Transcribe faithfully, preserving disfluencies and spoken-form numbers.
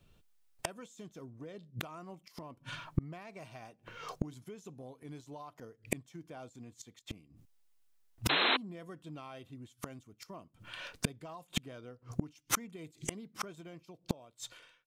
ever since a red Donald Trump MAGA hat was visible in his locker in two thousand sixteen. Brady never denied he was friends with Trump. They golfed together, which predates any presidential thoughts